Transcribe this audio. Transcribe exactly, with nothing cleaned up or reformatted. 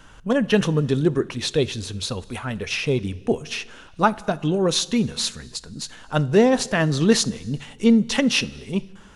When a gentleman deliberately stations himself behind a shady bush, like that Laurustinus, for instance, and there stands listening intentionally,